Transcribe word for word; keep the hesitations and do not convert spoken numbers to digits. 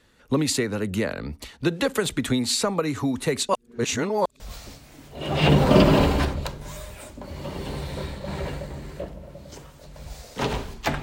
Let me say that again. The difference between somebody who takes